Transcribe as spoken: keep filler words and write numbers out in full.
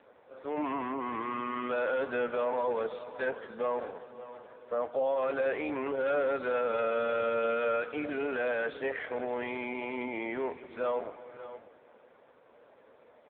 ثم أدبر واستكبر فقال إن هذا إلا سحر يؤثر.